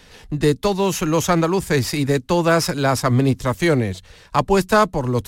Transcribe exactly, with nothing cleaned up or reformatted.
de todos los andaluces y de todas las administraciones. Apuesta por los